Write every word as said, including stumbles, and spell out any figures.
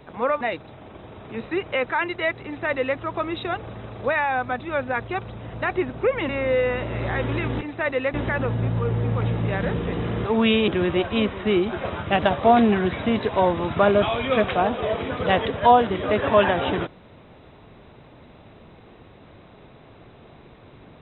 tomorrow night. You see a candidate inside the Electoral Commission where materials are kept, that is criminal. Uh, I believe inside the electoral kind of people, people should be arrested. We do the E C that upon receipt of ballot papers that all the stakeholders should